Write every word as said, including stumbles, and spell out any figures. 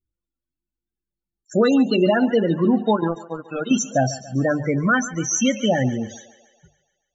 Fue integrante del grupo Los Folkloristas durante más de siete años.